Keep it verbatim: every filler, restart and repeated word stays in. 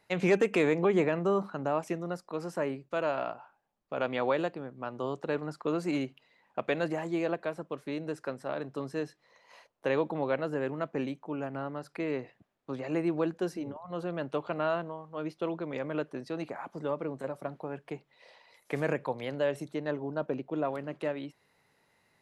Fíjate que vengo llegando, andaba haciendo unas cosas ahí para, para mi abuela que me mandó traer unas cosas y apenas ya llegué a la casa por fin descansar, entonces traigo como ganas de ver una película, nada más que pues ya le di vueltas y no, no se me antoja nada, no, no he visto algo que me llame la atención. Dije, ah, pues le voy a preguntar a Franco a ver qué, qué me recomienda, a ver si tiene alguna película buena que ha visto.